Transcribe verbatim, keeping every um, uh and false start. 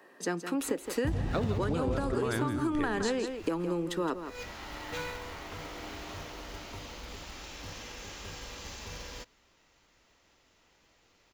화장품 세트, 원용덕 의성 흑마늘 영농조합.